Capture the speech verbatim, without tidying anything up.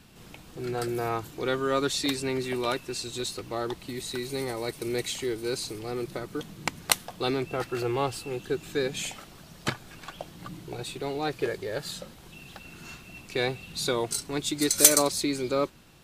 And then uh, whatever other seasonings you like. This is just a barbecue seasoning. I like the mixture of this and lemon pepper. Lemon pepper's a must when you cook fish. Unless you don't like it, I guess. Okay, so once you get that all seasoned up,